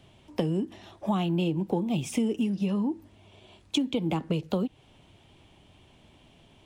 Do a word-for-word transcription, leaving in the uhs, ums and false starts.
tử hoài niệm của ngày xưa yêu dấu. Chương trình đặc biệt tối